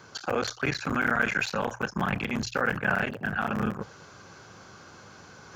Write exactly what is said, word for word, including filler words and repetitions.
Host, please familiarize yourself with my Getting Started guide and how to move